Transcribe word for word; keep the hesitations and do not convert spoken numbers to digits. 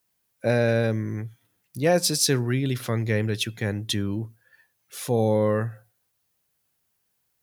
Um, yeah, it's it's a really fun game that you can do for